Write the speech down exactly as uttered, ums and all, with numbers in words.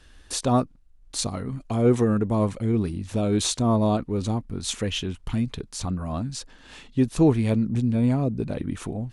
start so, over and above early, though starlight was up as fresh as paint at sunrise, you'd thought he hadn't been in the yard the day before.